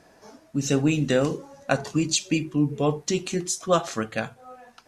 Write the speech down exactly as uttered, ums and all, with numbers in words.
With a window at which people bought tickets to Africa.